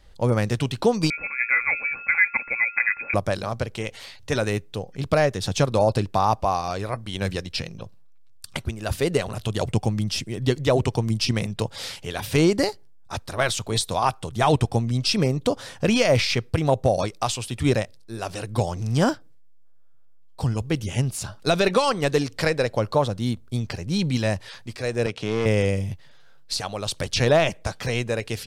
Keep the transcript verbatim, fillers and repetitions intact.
ovviamente tutti convinti la pelle, ma perché te l'ha detto il prete, il sacerdote, il papa, il rabbino e via dicendo. E quindi la fede è un atto di, autoconvinci- di, di autoconvincimento, e la fede, attraverso questo atto di autoconvincimento, riesce prima o poi a sostituire la vergogna con l'obbedienza. La vergogna del credere qualcosa di incredibile, di credere che siamo la specie eletta, credere che